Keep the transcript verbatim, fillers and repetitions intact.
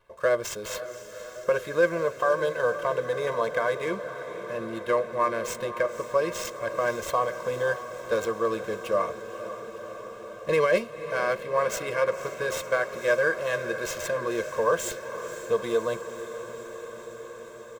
crevices. But if you live in an apartment or a condominium like I do, and you don't want to stink up the place, I find the Sonic Cleaner does a really good job. Anyway, uh, if you want to see how to put this back together and the disassembly, of course, there'll be a link